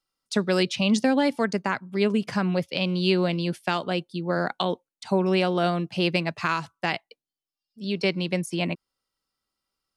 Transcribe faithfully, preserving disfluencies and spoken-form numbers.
to really change their life? Or did that really come within you and you felt like you were a- totally alone paving a path that you didn't even see any?